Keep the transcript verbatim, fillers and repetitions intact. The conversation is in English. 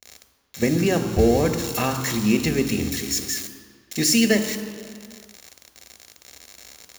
When we are bored, our creativity increases. You see that